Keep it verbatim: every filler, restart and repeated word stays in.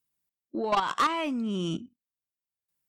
我爱你。